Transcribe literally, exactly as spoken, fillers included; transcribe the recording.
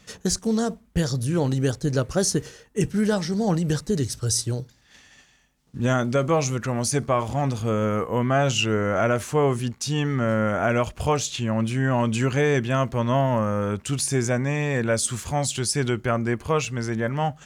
Est-ce qu'on a perdu en liberté de la presse et, et plus largement en liberté d'expression ? Bien, d'abord, je veux commencer par rendre euh, hommage euh, à la fois aux victimes, euh, à leurs proches qui ont dû endurer eh bien, pendant euh, toutes ces années la souffrance, je sais, de perdre des proches, mais également